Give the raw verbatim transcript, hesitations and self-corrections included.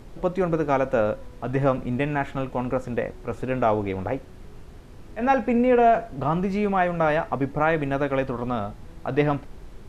മുപ്പത്തിയൊൻപത് കാലത്ത് അദ്ദേഹം ഇന്ത്യൻ നാഷണൽ കോൺഗ്രസിൻ്റെ പ്രസിഡന്റ് ആവുകയുണ്ടായി. എന്നാൽ പിന്നീട് ഗാന്ധിജിയുമായുണ്ടായ അഭിപ്രായ ഭിന്നതകളെ തുടർന്ന് അദ്ദേഹം